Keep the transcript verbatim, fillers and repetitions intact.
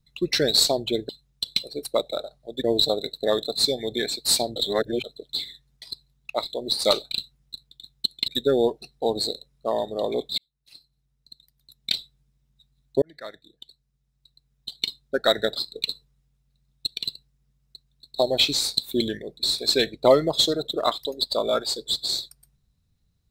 თუ ჩვენ სამჯერ ასეც პატარა. მოდი გავუზარდეთ გრავიტაცია, მოდი ესეც სამჯერ ვაგევშავთ. ახტომის ძალა. კიდევ ორზე გავამრავლოთ. გონი კარგია. და კარგად ხდება. თამაშის ფილი მოდის. ესე იგი, დავიმახსოვრეთ, რომ ახტომის ძალა არის ექვსი.